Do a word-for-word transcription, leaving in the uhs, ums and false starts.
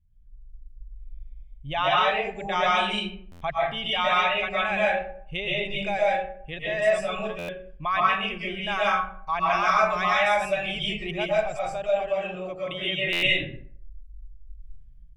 यारे कुटाली हट्टी डाले कन्नड़ हे दिनकर हृदय समुद्र मानिक वीणा अनाद माया संगीत बृहद स्तर पर लोकप्रिय भेल।